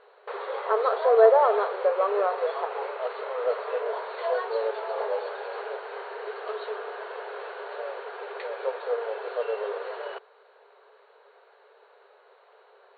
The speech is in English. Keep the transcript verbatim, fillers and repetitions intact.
I'm not sure whether or not in the long run will help.